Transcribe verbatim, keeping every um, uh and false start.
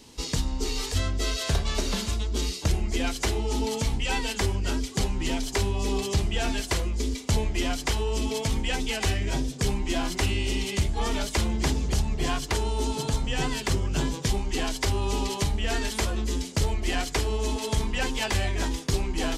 Cumbia, cumbia de luna, cumbia, cumbia de sol, cumbia, cumbia que alegra, cumbia mi corazón. Cumbia, cumbia de luna, cumbia, cumbia de sol, cumbia, cumbia que alegra, cumbia